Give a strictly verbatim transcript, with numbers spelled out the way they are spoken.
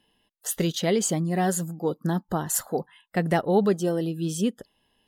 Встречались они раз в год на Пасху, когда оба делали визит